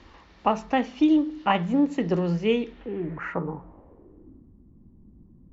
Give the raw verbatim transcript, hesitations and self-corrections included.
поставь фильм одиннадцать друзей оушена